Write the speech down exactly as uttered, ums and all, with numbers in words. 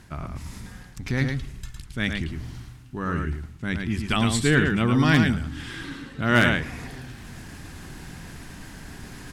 Uh, okay? Thank, Thank you. you. Where are you? Thank you. He's downstairs. downstairs. Never, Never mind that. All right.